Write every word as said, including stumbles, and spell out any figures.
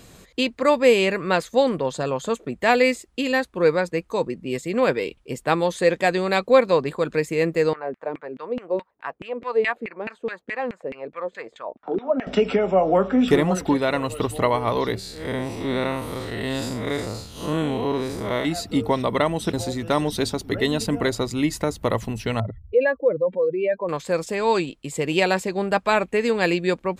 y proveer más fondos a los hospitales y las pruebas de COVID diecinueve. Estamos cerca de un acuerdo, dijo el presidente Donald Trump el domingo, a tiempo de afirmar su esperanza en el proceso. Queremos cuidar a nuestros trabajadores. Y cuando abramos necesitamos esas pequeñas empresas listas para funcionar. El acuerdo podría conocerse hoy y sería la segunda parte de un alivio profundo